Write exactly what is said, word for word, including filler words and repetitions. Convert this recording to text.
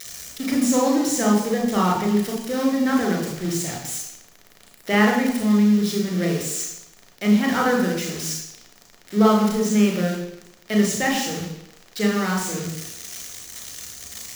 He consoled himself with the thought that he fulfilled another of the precepts, that of reforming the human race, and had other virtues, love of his neighbor, and especially generosity.